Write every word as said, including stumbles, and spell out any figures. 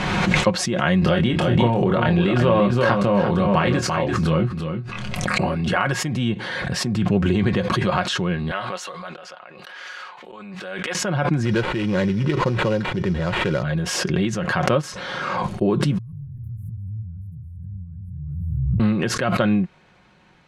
ob sie einen drei D Drucker oder einen Lasercutter oder beides kaufen sollen. Und ja, das sind die, das sind die Probleme der Privatschulen. Ja, was soll man da sagen? Und äh, gestern hatten sie deswegen eine Videokonferenz mit dem Hersteller eines Lasercutters. Und die, es gab dann